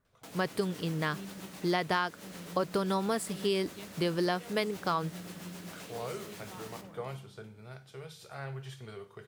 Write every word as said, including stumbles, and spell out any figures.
ꯃꯇꯨꯡ ꯏꯟꯅ Ladakh autonomous hill development council. Hello, thank you very much guys for sending that to us, and we're just going to do a quick